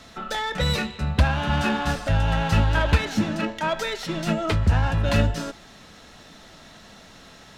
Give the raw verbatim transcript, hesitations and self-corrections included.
Baby, bye-bye. I wish you, I wish you have a good